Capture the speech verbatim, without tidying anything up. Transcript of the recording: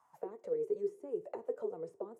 factories that use safe, ethical, and responsible